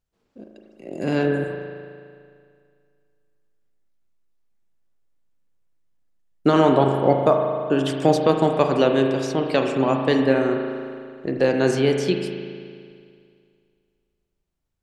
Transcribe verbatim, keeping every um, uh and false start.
Euh, non, non, donc on par- je pense pas qu'on parle de la même personne car je me rappelle d'un d'un Asiatique.